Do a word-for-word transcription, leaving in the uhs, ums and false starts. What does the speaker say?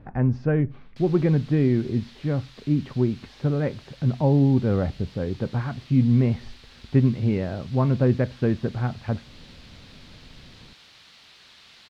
And so what we're going to do is just each week select an older episode that perhaps you missed, didn't hear, one of those episodes that perhaps had